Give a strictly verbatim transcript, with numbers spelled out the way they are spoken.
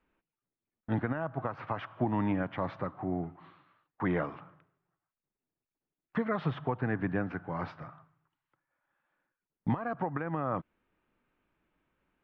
Încă n-ai apucat să faci cununia aceasta cu, cu El. Ce vreau să scot în evidență cu asta? Marea problemă